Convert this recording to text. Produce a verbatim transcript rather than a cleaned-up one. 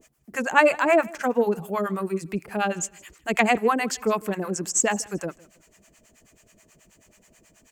Because I, I have trouble with horror movies because, like, I had one ex-girlfriend that was obsessed with them.